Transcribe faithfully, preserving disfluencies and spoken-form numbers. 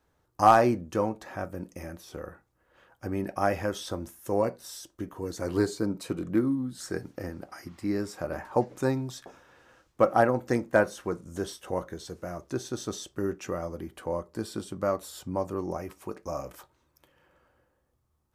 I don't have an answer. I mean, I have some thoughts because I listen to the news and, and ideas how to help things, but I don't think that's what this talk is about. This is a spirituality talk. This is about smother life with love.